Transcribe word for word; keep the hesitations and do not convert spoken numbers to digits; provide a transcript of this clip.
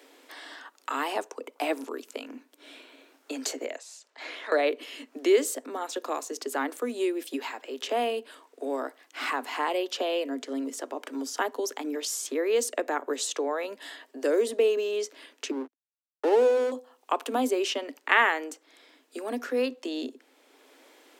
I have put everything into this, right? This masterclass is designed for you if you have H A or have had H A and are dealing with suboptimal cycles and you're serious about restoring those babies to full optimization and you want to create the